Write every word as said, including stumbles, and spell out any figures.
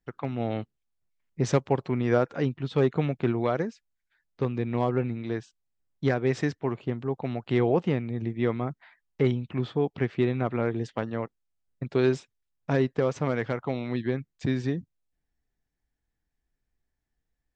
como esa oportunidad. E incluso hay como que lugares donde no hablan inglés y a veces, por ejemplo, como que odian el idioma e incluso prefieren hablar el español. Entonces, ahí te vas a manejar como muy bien. Sí, sí, sí.